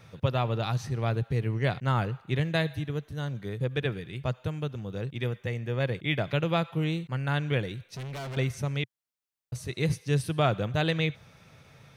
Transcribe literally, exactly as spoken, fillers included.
முப்பதாவது ஆசீர்வாத பெருவிழா நாள் இரண்டாயிரத்தி இருபத்தி நான்கு பிப்ரவரி பத்தொன்பது முதல் இருபத்தி ஐந்து வரை. இடம் கடுவாக்குழி, மண்ணான்விளை, செங்காவிளை சமீப எஸ் ஜெசுபாதம் தலைமை